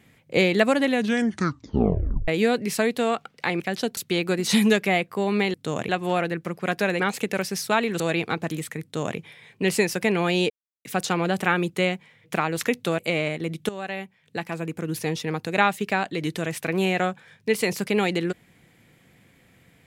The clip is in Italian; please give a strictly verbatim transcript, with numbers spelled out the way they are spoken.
E il lavoro dell'agente, io di solito ai calciatori spiego dicendo che è come il lavoro del procuratore dei maschi eterosessuali, lo story, ma per gli scrittori, nel senso che noi facciamo da tramite tra lo scrittore e l'editore, la casa di produzione cinematografica, l'editore straniero, nel senso che noi dello